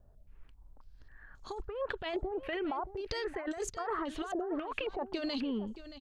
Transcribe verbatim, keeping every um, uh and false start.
હું pink panther ફિલ્મમાં Peter sellers પર હસવાનું રોકી શક્યો નહીં.